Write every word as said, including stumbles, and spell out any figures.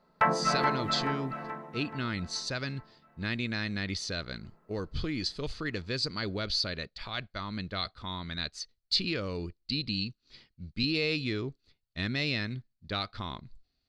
seven oh two, eight nine seven, nine nine nine seven. Or please feel free to visit my website at todd bauman dot com, and that's T O D D B A U M A N dot com.